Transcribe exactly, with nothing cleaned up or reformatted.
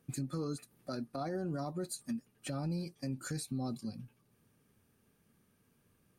Composed by Byron Roberts and Johnny and Chris Maudling.